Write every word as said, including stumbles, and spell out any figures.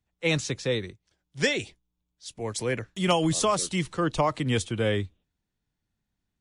and six eighty. The Sports Leader. You know, we saw Steve Kerr talking yesterday